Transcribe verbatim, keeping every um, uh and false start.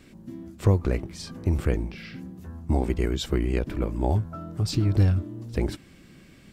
Frog legs in French. More videos for you here to learn more. I'll see you there. Thanks.